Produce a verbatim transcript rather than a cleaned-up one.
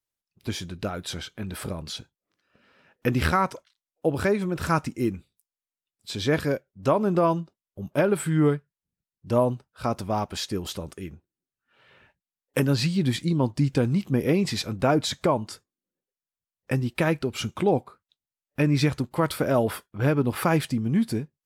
Tussen de Duitsers en de Fransen. En die gaat, op een gegeven moment gaat die in. Ze zeggen dan en dan, om elf uur, dan gaat de wapenstilstand in. En dan zie je dus iemand die het daar niet mee eens is aan de Duitse kant. En die kijkt op zijn klok. En die zegt om kwart voor elf, we hebben nog vijftien minuten.